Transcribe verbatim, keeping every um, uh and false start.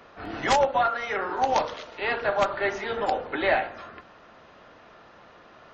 Ёбаный рот этого казино, блядь.